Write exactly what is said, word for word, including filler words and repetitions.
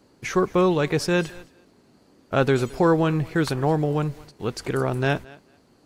Short bow, like I said. Uh, there's a poor one, here's a normal one. Let's get her on that.